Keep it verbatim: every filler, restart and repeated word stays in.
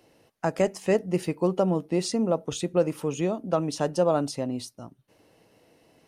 Aquest fet dificulta moltíssim la possible difusió del missatge valencianista.